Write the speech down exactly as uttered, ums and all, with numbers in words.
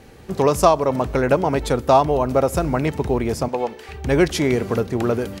துளசாபுரம் மக்களிடம் அமைச்சர் தாமோ அன்பரசன் மன்னிப்பு கோரிய சம்பவம் நெகிழ்ச்சியை ஏற்படுத்தியுள்ளது.